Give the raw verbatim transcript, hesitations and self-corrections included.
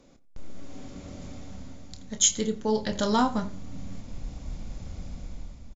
а четыре пол это лава